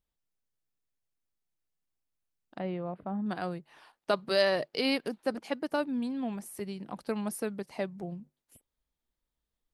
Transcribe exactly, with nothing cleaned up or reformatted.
ايوه فاهمة قوي. طب آه، ايه انت بتحب؟ طب مين ممثلين اكتر ممثل بتحبه؟